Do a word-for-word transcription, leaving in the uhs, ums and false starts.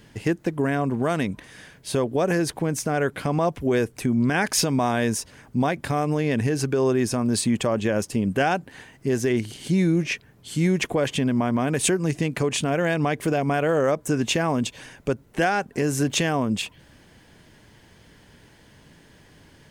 hit the ground running. So what has Quinn Snyder come up with to maximize Mike Conley and his abilities on this Utah Jazz team? That is a huge, huge question in my mind. I certainly think Coach Snyder and Mike, for that matter, are up to the challenge, but that is the challenge.